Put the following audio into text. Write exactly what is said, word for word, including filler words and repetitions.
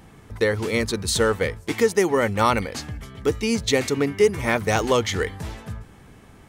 there who answered the survey because they were anonymous, but these gentlemen didn't have that luxury.